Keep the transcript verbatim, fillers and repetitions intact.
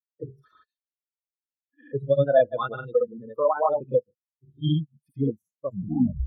It's one that I've wanted for a while because he feels so